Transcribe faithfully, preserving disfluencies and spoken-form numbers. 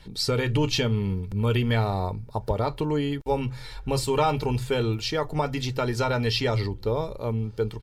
să reducem mărimea aparatului, vom măsura într-un fel și acum digitalizarea ne și ajută, pentru